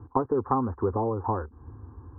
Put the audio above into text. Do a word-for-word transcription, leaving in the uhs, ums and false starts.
Arthur promised with all his heart.